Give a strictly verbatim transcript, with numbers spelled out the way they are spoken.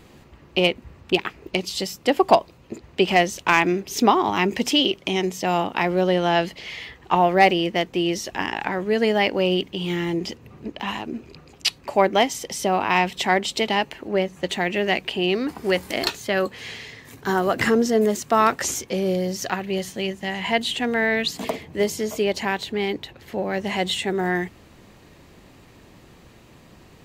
it, yeah, it's just difficult because I'm small, I'm petite. And so I really love already that these uh, are really lightweight and um, cordless. So I've charged it up with the charger that came with it. So uh, what comes in this box is obviously the hedge trimmers. This is the attachment for the hedge trimmer.